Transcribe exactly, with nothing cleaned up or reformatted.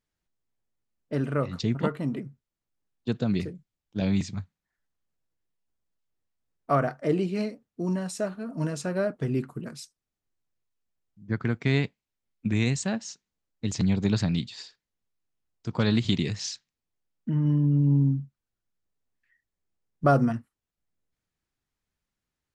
El ¿El rock, J-pop? rock indie. Yo también, Sí. la misma. Ahora, elige una saga, una saga de películas. Yo creo que de esas, El Señor de los Anillos. ¿Tú cuál elegirías? Mm, Batman.